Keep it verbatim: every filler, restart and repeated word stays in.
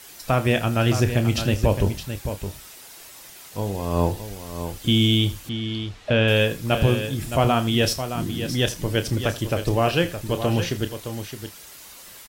Stawię analizy chemicznej potu. O oh, wow. wow. I, i, e, na, e, i falami jest, jest, jest powiedzmy taki tatuażyk, bo to musi być, bo to musi być